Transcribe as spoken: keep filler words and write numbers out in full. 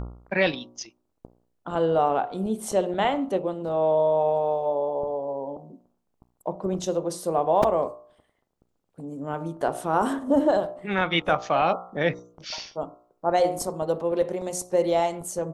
realizzi? Allora, inizialmente quando ho cominciato questo lavoro, quindi una vita fa, Una vita fa? Eh. Vabbè, insomma, dopo le prime esperienze un